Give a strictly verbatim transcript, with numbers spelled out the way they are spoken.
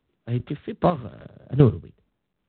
a été fait par euh, Anwar Ubaid.